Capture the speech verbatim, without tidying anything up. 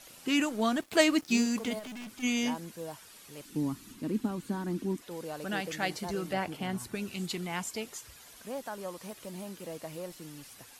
They don't wanna play with you. When I tried to do a back handspring in gymnastics,